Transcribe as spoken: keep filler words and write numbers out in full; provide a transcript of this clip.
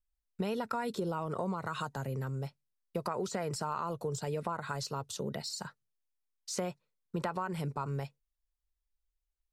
Meillä kaikilla on oma rahatarinamme, joka usein saa alkunsa jo varhaislapsuudessa. Se, mitä vanhempamme